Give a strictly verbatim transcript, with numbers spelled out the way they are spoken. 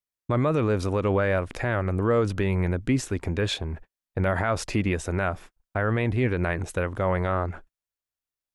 My mother lives a little way out of town, and the roads being in a beastly condition, and our house tedious enough, I remained here tonight instead of going on.